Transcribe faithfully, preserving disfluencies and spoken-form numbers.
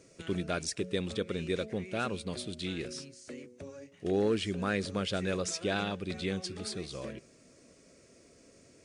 oportunidades que temos de aprender a contar os nossos dias. Hoje, mais uma janela se abre diante dos seus olhos.